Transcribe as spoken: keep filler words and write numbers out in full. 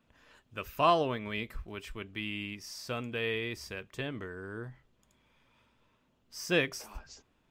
the following week, which would be Sunday, September sixth,